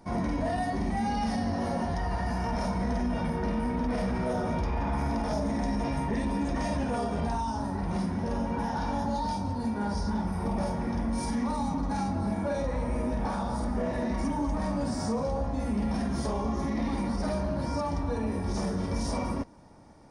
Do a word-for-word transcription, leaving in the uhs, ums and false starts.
So deep, so deep, something, something.